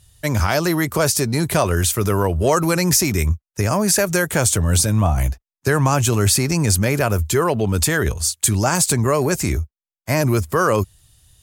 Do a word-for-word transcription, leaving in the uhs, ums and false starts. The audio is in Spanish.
highly requested new colors for their award-winning seating, they always have their customers in mind. Their modular seating is made out of durable materials to last and grow with you. And with Burrow,